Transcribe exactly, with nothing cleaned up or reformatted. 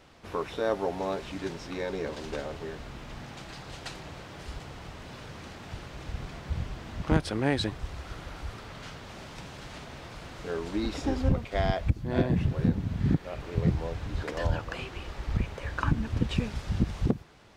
For several months you didn't see any of them down here. That's amazing. They're rhesus macaques, yeah. Actually, and not really monkeys at all. Little baby right there climbing up the tree.